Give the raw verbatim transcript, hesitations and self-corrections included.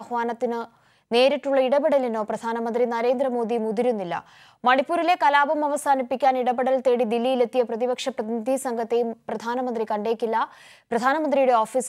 ആഹ്വാനത്തിന് നേരിട്ടുള്ള ഇടപെടലിനോ പ്രധാനമന്ത്രി നരേന്ദ്രമോദി മുതിരുന്നില്ല. മണിപ്പൂരിലെ കലാപം അവസാനിപ്പിക്കാൻ ഇടപെടൽ തേടി ദില്ലിയിലെത്തിയ പ്രതിപക്ഷ പ്രതിനിധി സംഘത്തെയും പ്രധാനമന്ത്രി കണ്ടേക്കില്ല. പ്രധാനമന്ത്രിയുടെ ഓഫീസ്